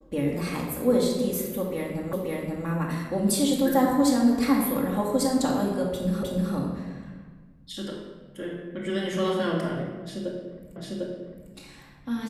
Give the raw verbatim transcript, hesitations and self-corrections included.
别人的孩子，我也是第一次做别人的做别人的妈妈，我们其实都在互相的探索，然后互相找到一个平衡平衡。是的，对，我觉得你说的很有道理。是的，是的。啊，